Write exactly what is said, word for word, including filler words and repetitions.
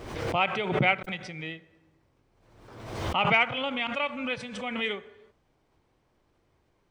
Party ఒక pattern ఇచ్చింది. ఆ ప్యాటర్న్లో మీ అంతరాత్మను ప్రశ్నించుకోండి. మీరు